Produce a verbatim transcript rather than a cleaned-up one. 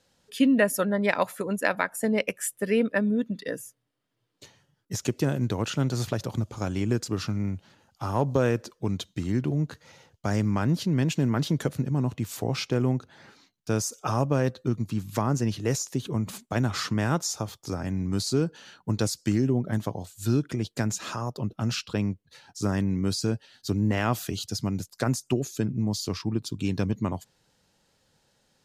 Kinder, sondern ja auch für uns Erwachsene extrem ermüdend ist. Es gibt ja in Deutschland, das ist vielleicht auch eine Parallele zwischen Arbeit und Bildung, bei manchen Menschen, in manchen Köpfen immer noch die Vorstellung, dass Arbeit irgendwie wahnsinnig lästig und beinahe schmerzhaft sein müsse und dass Bildung einfach auch wirklich ganz hart und anstrengend sein müsse, so nervig, dass man das ganz doof finden muss, zur Schule zu gehen, damit man auch